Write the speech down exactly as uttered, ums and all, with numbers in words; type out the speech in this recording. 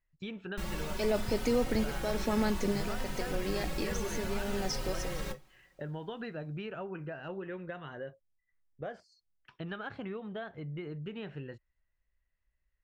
El objetivo principal fue mantener la categoría y así se dieron las cosas. الموضوع بيبقى كبير اول جا... اول يوم جامعه ده، بس انما اخر يوم ده الد- الدنيا في اللذيذ.